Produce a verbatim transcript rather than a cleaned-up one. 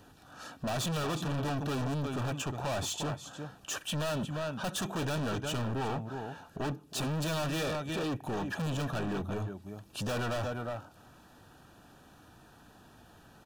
마시멜과 동동 떨리는 그 하초코 아시죠? 춥지만 하초코에 대한 열정으로 옷 쟁쟁하게 껴입고 편의점 가려고요. 기다려라.